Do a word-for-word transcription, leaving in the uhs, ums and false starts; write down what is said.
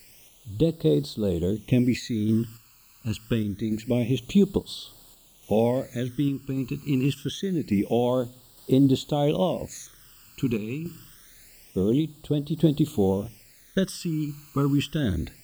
decades later can be seen as paintings by his pupils, or as being painted in his vicinity, or in the style of. Today, early twenty twenty-four, let's see where we stand.